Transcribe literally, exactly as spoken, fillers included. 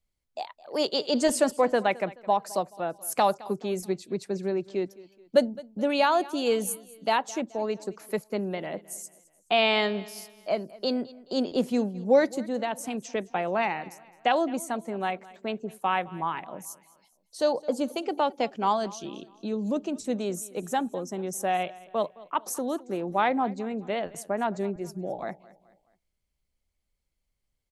it, it just transported like a box of uh, Scout cookies, which which was really cute. But the reality is that trip only took fifteen minutes. And, and in, in, if you were to do that same trip by land, that would be something like twenty-five miles. So as you think about technology, you look into these examples and you say, well, absolutely, why not doing this? Why not doing this more?